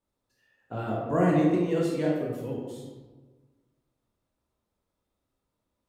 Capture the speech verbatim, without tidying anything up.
Uh, Brian, anything else you got for the folks?